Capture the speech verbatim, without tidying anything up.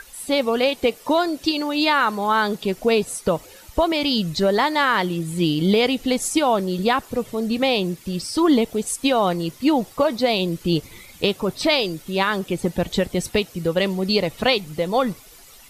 Se volete continuiamo anche questo pomeriggio l'analisi, le riflessioni, gli approfondimenti sulle questioni più cogenti e cocenti, anche se per certi aspetti dovremmo dire fredde, molto